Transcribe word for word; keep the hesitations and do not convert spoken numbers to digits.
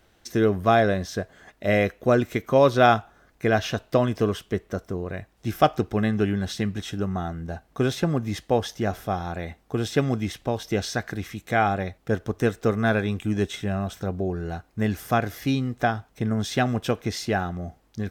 History of Violence è qualche cosa che lascia attonito lo spettatore, di fatto ponendogli una semplice domanda: cosa siamo disposti a fare? Cosa siamo disposti a sacrificare per poter tornare a rinchiuderci nella nostra bolla, nel far finta che non siamo ciò che siamo, nel